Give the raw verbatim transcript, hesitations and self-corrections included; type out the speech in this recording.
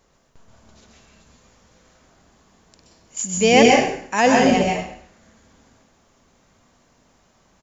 сбер але